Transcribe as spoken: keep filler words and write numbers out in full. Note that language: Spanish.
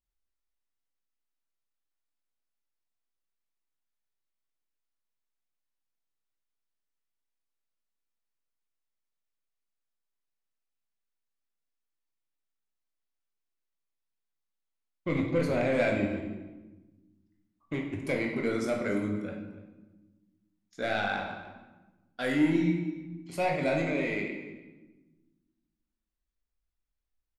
Con un personaje de anime. Está bien curiosa esa pregunta. O sea, ahí, tú sabes, el anime de,